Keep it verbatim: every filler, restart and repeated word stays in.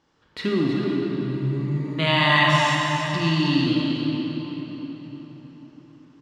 Too nasty.